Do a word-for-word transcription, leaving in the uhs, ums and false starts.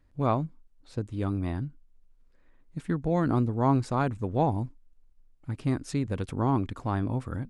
"Well," said the young man, "if you're born on the wrong side of the wall, I can't see that it's wrong to climb over it."